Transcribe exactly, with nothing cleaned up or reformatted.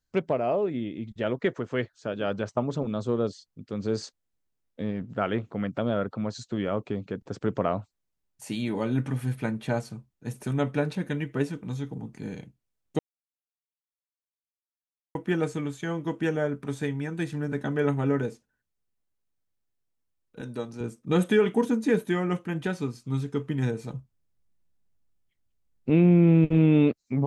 preparado y, y ya lo que fue fue, o sea, ya, ya estamos a unas horas, entonces, eh, dale, coméntame a ver cómo has estudiado, qué, qué te has preparado. Sí, igual el profe es planchazo. Este, una plancha que en mi país se conoce como que copia la solución, copia la- el procedimiento y simplemente cambia los valores. Entonces, no estudio el curso en sí, estudio los planchazos. No sé qué opinas de eso. Mm,